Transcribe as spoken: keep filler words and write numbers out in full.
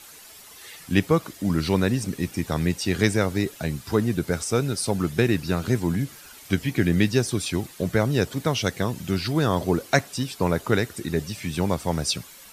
L'époque où le journalisme était un métier réservé à une poignée de personnes semble bel et bien révolue depuis que les médias sociaux ont permis à tout un chacun de jouer un rôle actif dans la collecte et la diffusion d'informations.